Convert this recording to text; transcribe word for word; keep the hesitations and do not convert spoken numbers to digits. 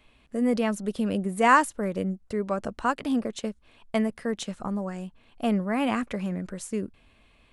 Then the damsel became exasperated and threw both the pocket handkerchief and the kerchief on the way, and ran after him in pursuit.